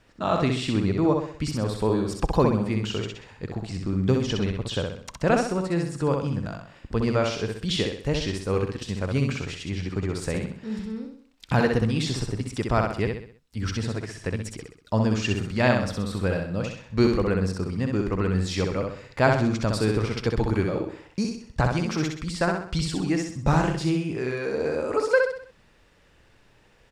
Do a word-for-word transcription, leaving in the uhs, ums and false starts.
No a tej siły nie było. PiS miał swoją spokojną większość, Kukiz był im do niczego niepotrzebny. Teraz sytuacja jest zgoła inna, ponieważ w PiSie też jest teoretycznie ta większość, jeżeli chodzi o Sejm, mhm. ale te mniejsze satelickie partie już nie są takie satelickie. One już się wybijają na swoją suwerenność. Były problemy z Gowinem, były problemy z Ziobro. Każdy już tam sobie troszeczkę pogrywał. I ta większość PiSa, PiSu jest bardziej yy, rozległa.